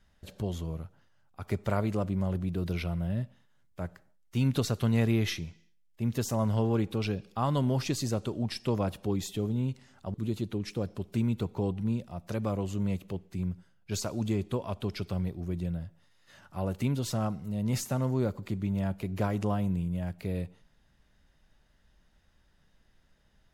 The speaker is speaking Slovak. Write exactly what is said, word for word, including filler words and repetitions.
pozor, aké pravidlá by mali byť dodržané, tak týmto sa to nerieši. Týmto sa len hovorí to, že áno, môžete si za to účtovať poisťovni a budete to účtovať pod týmito kódmi a treba rozumieť pod tým, že sa udeje to a to, čo tam je uvedené. Ale týmto sa nestanovujú ako keby nejaké guideliny, nejaké